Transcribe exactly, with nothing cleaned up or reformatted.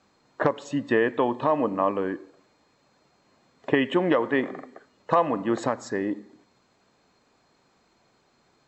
及使者到他們那裏，其中有的他們要殺死。